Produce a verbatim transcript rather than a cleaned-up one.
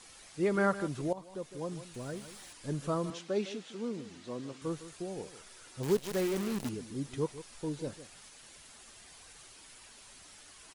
The Americans walked up one flight and found spacious rooms on the first floor, of which they immediately took possession.